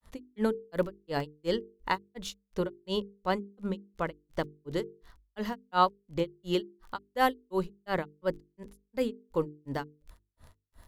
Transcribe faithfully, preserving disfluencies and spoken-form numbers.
எழுநூற்று அறுபத்தி ஐந்தில் அஹ்மத் ஷா துரானி பஞ்சாப் மீது படையெடுத்த போது மல்ஹர் ராவ் டெல்லியில் அப்தாலி ரோஹில்லா ராணுவத்துடன் சண்டையிட்டுக் கொண்டிருந்தார்.